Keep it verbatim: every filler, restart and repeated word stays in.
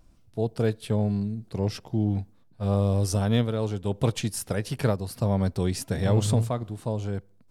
po treťom trošku uh, zanevrel, že doprčiť tretíkrát dostávame to isté. Ja mm-hmm. už som fakt dúfal, že